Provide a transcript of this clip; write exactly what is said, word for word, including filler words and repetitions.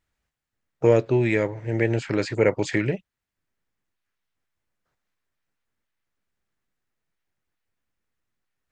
toda tu vida en Venezuela si fuera posible?